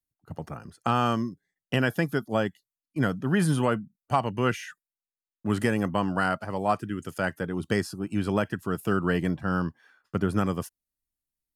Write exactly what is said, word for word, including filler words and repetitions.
a couple times. Um, and I think that, like, you know, the reasons why Papa Bush was getting a bum rap have a lot to do with the fact that it was basically, he was elected for a third Reagan term, but there's none of the